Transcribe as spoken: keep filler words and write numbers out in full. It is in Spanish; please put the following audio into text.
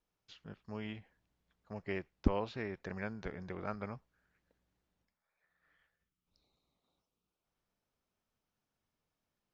Es muy, como que todos se terminan ende- endeudando, ¿no?